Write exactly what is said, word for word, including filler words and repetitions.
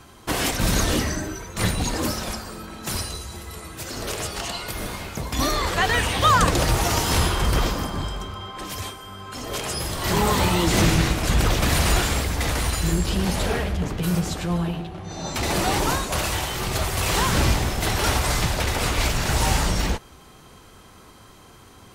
Destroyed.